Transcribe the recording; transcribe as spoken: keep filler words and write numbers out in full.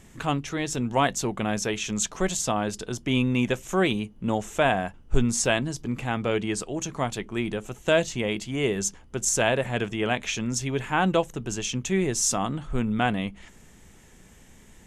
countries and rights organizations criticized as being neither free nor fair. Hun Sen has been Cambodia's autocratic leader for thirty-eight years, but said ahead of the elections he would hand off the position to his son, Hun Mani.